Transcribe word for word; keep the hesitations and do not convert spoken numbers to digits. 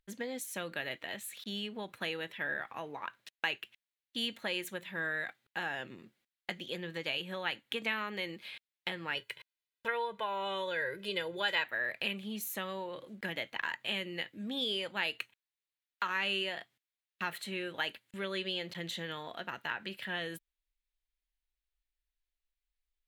husband is so good at this. He will play with her a lot. Like, he plays with her um, at the end of the day. He'll, like, get down and, and like, throw a ball or, you know, whatever. And he's so good at that. And me, like, I have to, like, really be intentional about that because